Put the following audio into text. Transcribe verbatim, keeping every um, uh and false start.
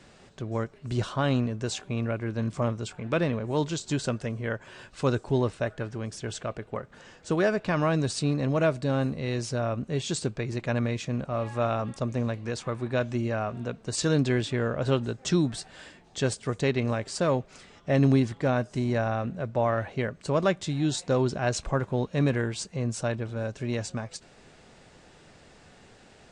to work behind the screen rather than in front of the screen. But anyway, we'll just do something here for the cool effect of doing stereoscopic work. So we have a camera in the scene, and what I've done is um, it's just a basic animation of um, something like this, where we got the, uh, the the cylinders here, so the tubes just rotating like so, and we've got the um, a bar here. So I'd like to use those as particle emitters inside of uh, three D S Max.